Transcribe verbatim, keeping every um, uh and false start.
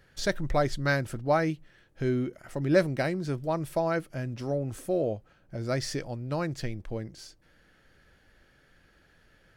Second place, Manford Way, who from eleven games have won five and drawn four, as they sit on nineteen points.